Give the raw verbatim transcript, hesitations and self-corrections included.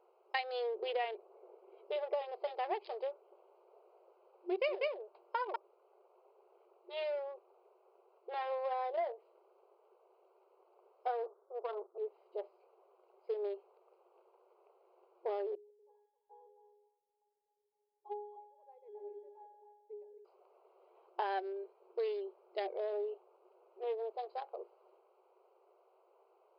I mean, we don't... We were going the same direction, didn't we? We did. We did. Oh. You know where I live? Oh, well, you've just seen me. Well, you... Um, we don't really move in the same circles.